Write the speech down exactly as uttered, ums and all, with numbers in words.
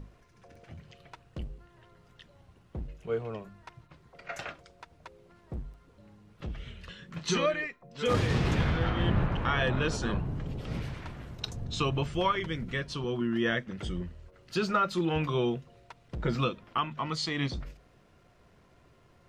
Wait, hold on. Jordan, Jordan. Alright, listen. So before I even get to what we're reacting to, just not too long ago, cause look, I'm I'm gonna say this.